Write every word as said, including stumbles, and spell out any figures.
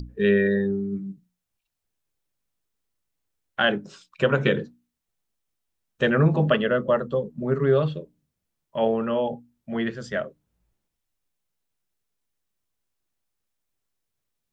Eh, a ver, ¿qué prefieres? ¿Tener un compañero de cuarto muy ruidoso o uno muy desaseado?